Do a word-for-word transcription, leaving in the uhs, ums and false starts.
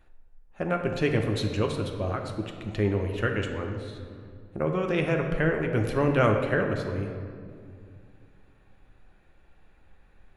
had not been taken from Sir Joseph's box, which contained only Turkish ones, and although they had apparently been thrown down carelessly,